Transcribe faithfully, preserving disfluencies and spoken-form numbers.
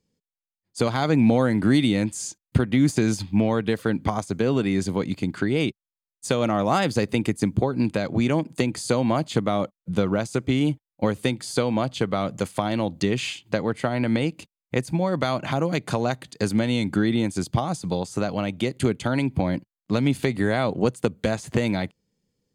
So having more ingredients produces more different possibilities of what you can create. So in our lives, I think it's important that we don't think so much about the recipe or think so much about the final dish that we're trying to make. It's more about how do I collect as many ingredients as possible so that when I get to a turning point, let me figure out what's the best thing I